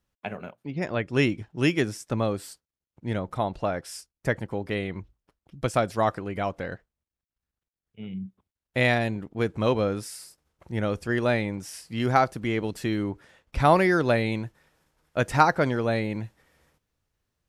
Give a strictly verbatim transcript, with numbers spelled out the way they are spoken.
I don't know. You can't like League. League is the most, you know, complex technical game besides Rocket League out there. Mm. And with M O B As, you know, three lanes, you have to be able to counter your lane, attack on your lane,